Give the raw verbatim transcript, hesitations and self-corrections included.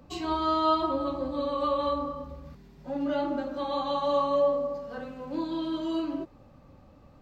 عمرم به پات